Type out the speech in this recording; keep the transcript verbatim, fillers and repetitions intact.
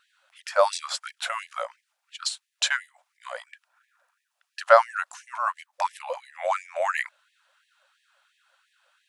He tells us that two of them, just two, mind, devoured a quarter of a buffalo in one morning.